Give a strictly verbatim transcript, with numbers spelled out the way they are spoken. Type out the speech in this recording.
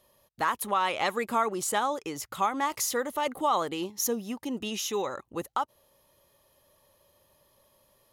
That's why every car we sell is CarMax certified quality, so you can be sure with up.